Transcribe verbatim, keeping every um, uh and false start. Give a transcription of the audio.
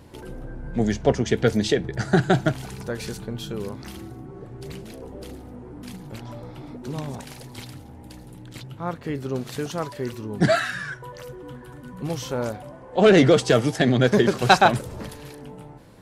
Mówisz, poczuł się pewny siebie. Tak się skończyło. No. Arcade room, chcę już arcade room. Muszę. Olej gościa, wrzucaj monetę i wchodź tam.